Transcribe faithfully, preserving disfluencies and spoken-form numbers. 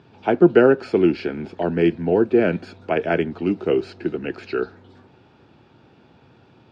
Hyperbaric solutions are made more dense by adding glucose to the mixture.